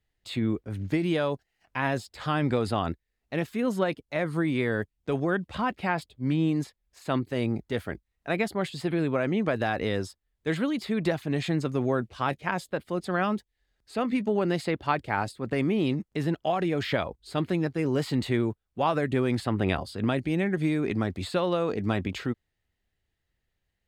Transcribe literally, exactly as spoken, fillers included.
to video as time goes on. And it feels like every year the word podcast means something different. And I guess more specifically what I mean by that is there's really two definitions of the word podcast that floats around. Some people, when they say podcast, what they mean is an audio show, something that they listen to while they're doing something else. It might be an interview, it might be solo, it might be true